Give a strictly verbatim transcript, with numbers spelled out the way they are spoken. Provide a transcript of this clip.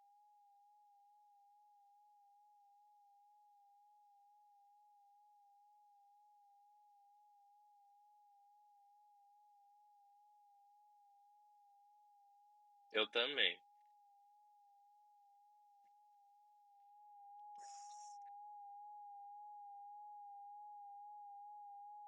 Eu também.